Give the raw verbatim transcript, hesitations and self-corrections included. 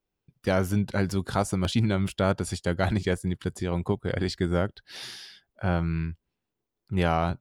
da sind halt so krasse Maschinen am Start, dass ich da gar nicht erst in die Platzierung gucke, ehrlich gesagt. Ähm, ja,